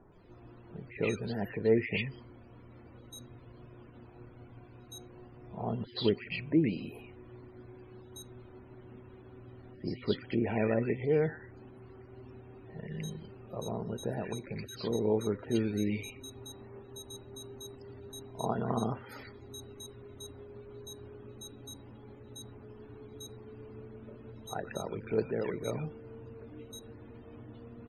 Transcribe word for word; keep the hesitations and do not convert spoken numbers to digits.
It shows an activation on switch B. See switch B highlighted here, and along with that we can scroll over to the on-off. I thought we could, there we go.